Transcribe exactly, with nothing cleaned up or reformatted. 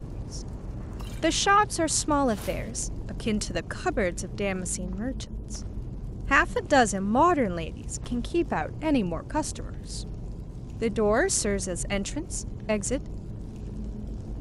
The shops are small affairs, akin to the cupboards of Damascene merchants. Half a dozen modern ladies can keep out any more customers. The door serves as entrance, exit,